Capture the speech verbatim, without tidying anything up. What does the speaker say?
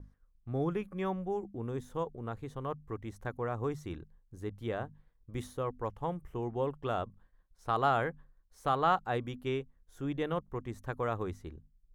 মৌলিক নিয়মবোৰ ঊনৈছশ ঊনাশী চনত প্ৰতিষ্ঠা কৰা হৈছিল যেতিয়া বিশ্বৰ প্ৰথম floorball club, Salaar ছালা I B কে ছুইডেনত প্ৰতিষ্ঠা কৰা হৈছিল।